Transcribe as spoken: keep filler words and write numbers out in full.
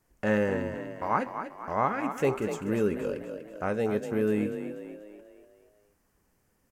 And I, I think it's really good. I think it's really